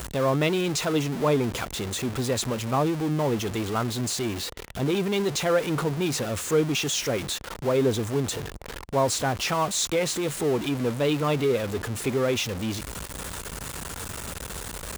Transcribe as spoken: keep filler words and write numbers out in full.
There are many intelligent whaling captains who possess much valuable knowledge of these lands and seas, and even in the terra incognita of Frobisher Straits, whalers have wintered, whilst our charts scarcely afford even a vague idea of the configuration of these